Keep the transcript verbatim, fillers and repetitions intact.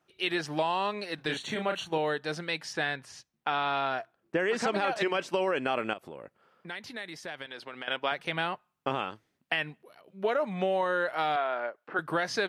It is long. It, there's too much lore. It doesn't make sense. Uh, there is somehow too much lore and not enough lore. nineteen ninety-seven is when Men in Black came out. Uh-huh. And what a more uh, progressive